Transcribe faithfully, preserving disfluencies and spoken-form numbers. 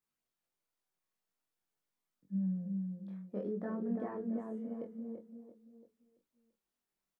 Hımm. Ya, idamın gelmesi